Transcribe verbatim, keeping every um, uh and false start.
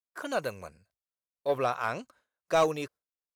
खोनादोंमोन, अब्ला आं गावनि